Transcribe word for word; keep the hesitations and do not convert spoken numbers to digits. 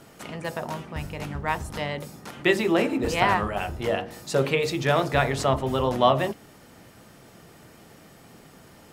Ends up at one point getting arrested. Busy lady this yeah. time around, yeah. So Casey Jones, got yourself a little lovin'.